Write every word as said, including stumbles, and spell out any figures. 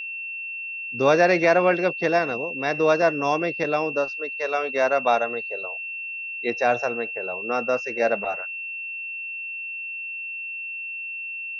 दो हज़ार ग्यारह वर्ल्ड कप खेला है ना वो। मैं दो हज़ार नौ में खेला हूँ, दस में खेला हूँ, ग्यारह बारह में खेला हूँ। ये चार साल में खेला हूँ, नौ दस ग्यारह बारह।